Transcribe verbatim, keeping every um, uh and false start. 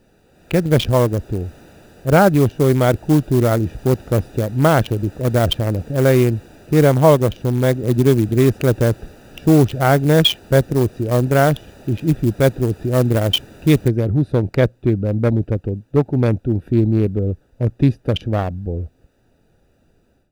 Kedves hallgató! A Rádió Solymár kulturális podcastja második adásának elején kérem hallgasson meg egy rövid részletet Sós Ágnes, Petróczy András és ifjú Petróczy András kétezer-huszonkettőben bemutatott dokumentumfilmjéből, a Tiszta Svábból.